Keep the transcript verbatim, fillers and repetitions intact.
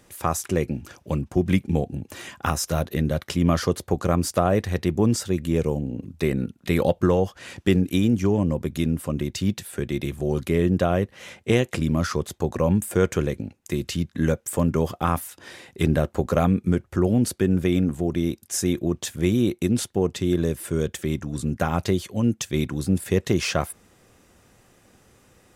Fastlegen und publik mogen. Als dat in dat Klimaschutzprogramm steht, hätte die Bundesregierung den de Obloch bin ein Jahr no Beginn von de Tit, für die die wohl gelten deit, er Klimaschutzprogramm vorzulegen. De Tit löppt von doch af. In dat Programm mit Plons bin wen, wo die C O zwei Insportele für zweitausenddreißig und zweitausendvierzig schafft.